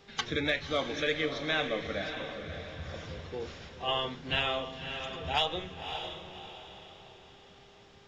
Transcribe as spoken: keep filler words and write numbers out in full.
to the next level. So they gave us mad love for that. Okay, cool. Um, now, the album.